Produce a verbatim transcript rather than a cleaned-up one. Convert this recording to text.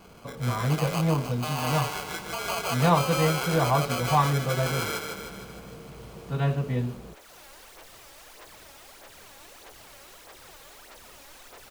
哪一个应用程式？有没有？你看我这边是不是有好几个画面都在这里，都在这边。